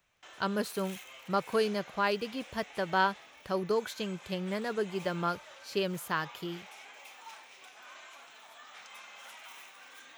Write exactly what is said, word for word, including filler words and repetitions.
ꯑꯃꯁꯨꯡ ꯃꯈꯣꯏꯅ ꯈ꯭ꯋꯥꯏꯗꯒꯤ ꯐꯠꯇꯕ ꯊꯧꯗꯣꯛꯁꯤꯡ ꯊꯦꯡꯅꯅꯕꯒꯤꯗꯃꯛ ꯁꯦꯝ ꯁꯥꯈꯤ꯫